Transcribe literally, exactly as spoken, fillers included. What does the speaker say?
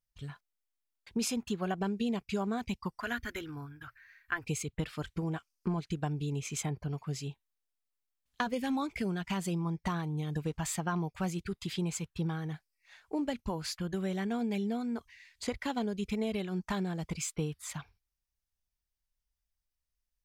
Mi sentivo la bambina più amata e coccolata del mondo, anche se per fortuna molti bambini si sentono così. Avevamo anche una casa in montagna dove passavamo quasi tutti i fine settimana, un bel posto dove la nonna e il nonno cercavano di tenere lontana la tristezza.